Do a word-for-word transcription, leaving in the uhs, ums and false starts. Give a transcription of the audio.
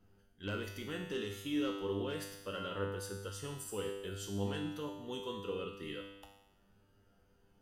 La vestimenta elegida por West para la representación fue, en su momento, muy controvertida.